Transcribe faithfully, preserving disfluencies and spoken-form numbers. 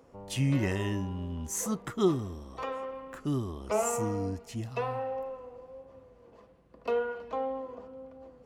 居人思客，客思家。